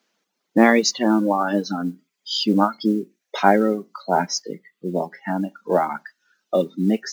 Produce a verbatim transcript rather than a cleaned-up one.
Marystown lies on hummocky pyroclastic volcanic rock of mixed